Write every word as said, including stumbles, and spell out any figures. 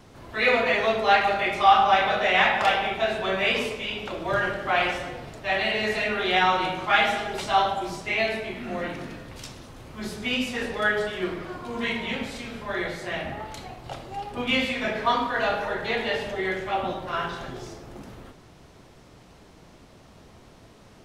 Forget what they look like, what they talk like, what they act like, because when they speak the word of Christ, then it is in reality Christ himself who stands before you, who speaks his word to you, who rebukes you for your sin, who gives you the comfort of forgiveness for your troubled conscience.